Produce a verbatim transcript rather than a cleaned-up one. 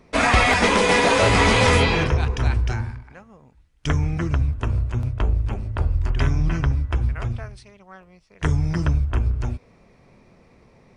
No. Que no tan sirve,